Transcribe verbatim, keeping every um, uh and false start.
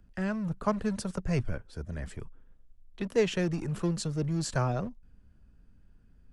"And the contents of the paper," said the nephew. "Did they show the influence of the new style?"